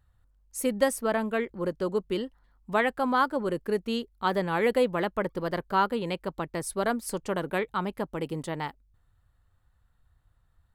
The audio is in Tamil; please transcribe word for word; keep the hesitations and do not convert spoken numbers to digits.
சித்த ஸ்வரங்கள் ஒரு தொகுப்பில், வழக்கமாக ஒரு கிருதி, அதன் அழகை வளப்படுத்துவதற்காக இணைக்கப்பட்ட ஸ்வரம் சொற்றொடர்கள் அமைக்கப்படுகின்றன.